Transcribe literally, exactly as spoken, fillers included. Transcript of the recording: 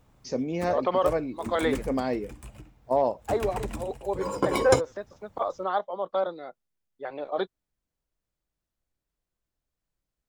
بيسميها الكتابه الاجتماعيه. اه ايوه هو هو بيبقى كده، بس هي تصنيفها اصل انا عارف عمر طاهر، انا يعني قريت